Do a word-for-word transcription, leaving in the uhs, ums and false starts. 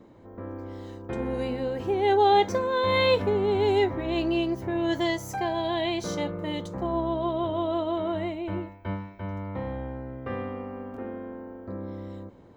Do you hear what I hear ringing through the sky, shepherd boy?